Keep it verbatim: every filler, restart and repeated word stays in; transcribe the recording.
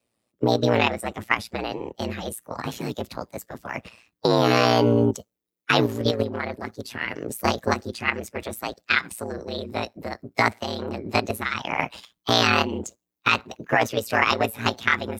maybe when I was like a freshman in, in high school. I feel like I've told this before. And I really wanted Lucky Charms. Like, Lucky Charms were just like absolutely the, the, the thing, the desire. And at the grocery store, I was like having